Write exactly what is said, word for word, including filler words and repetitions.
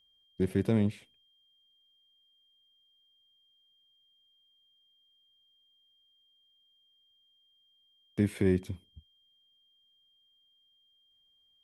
Perfeitamente. Perfeito.